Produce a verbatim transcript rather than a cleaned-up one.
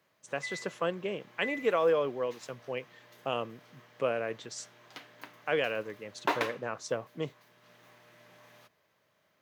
That's just a fun game. I need to get Ollie Ollie World at some point, um, but I just I've got other games to play right now, so me.